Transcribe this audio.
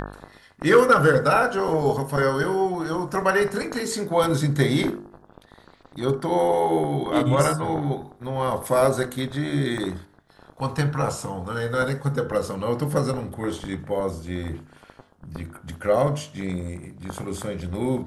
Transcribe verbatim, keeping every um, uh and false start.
Eu, na verdade, ô, Rafael, eu, eu trabalhei trinta e cinco anos em T I e eu estou agora Isso. no, numa fase aqui de contemplação, né? Não é nem contemplação, não. Eu estou fazendo um curso de pós de, de, de cloud, de, de soluções de nuvem.